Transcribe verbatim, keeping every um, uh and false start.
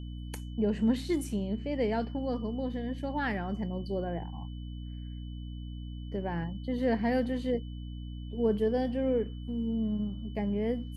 有什么事情非得要通过和陌生人说话，然后才能做得了，对吧？就是还有就是，我觉得就是嗯，感觉